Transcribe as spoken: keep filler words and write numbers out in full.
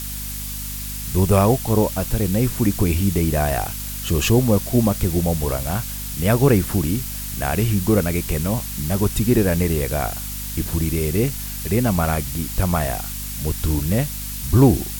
Thutha wa gukorwo atari na iburi kwa ihinda iraya, cũcũ ũmwe kuma Kĩgumo Mũrang'a nĩ agũra iburi na arĩhingũra na gĩkeno na gũtigĩrĩra nĩ rĩega. Iburi rĩrĩ rĩna marangi ta maya: mũtune, blue,